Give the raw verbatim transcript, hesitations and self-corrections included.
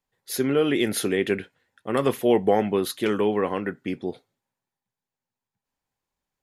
Similarly insulated, another four bombers killed over a hundred people.